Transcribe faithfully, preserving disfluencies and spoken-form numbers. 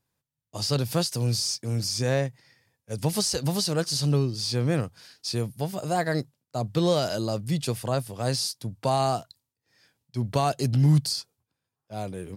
Og så det første, hun, hun sagde, at hvorfor, hvorfor ser du altid sådan ud? Så siger jeg, mener du? Så siger jeg, hvorfor hver gang der er billeder eller videoer for dig for rejse, du bare, du bare et mood. Ja, det,